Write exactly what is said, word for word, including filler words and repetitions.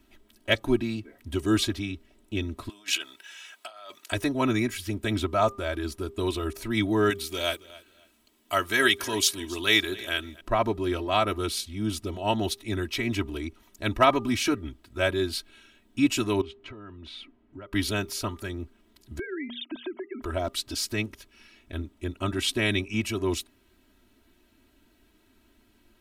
Equity, diversity, inclusion. Uh, I think one of the interesting things about that is that those are three words that are very closely related, and probably a lot of us use them almost interchangeably, and probably shouldn't. That is, each of those terms represents something very specific and perhaps distinct, and in understanding each of those